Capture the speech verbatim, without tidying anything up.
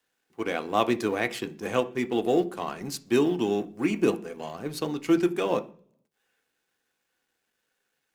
Put our love into action to help people of all kinds build or rebuild their lives on the truth of God.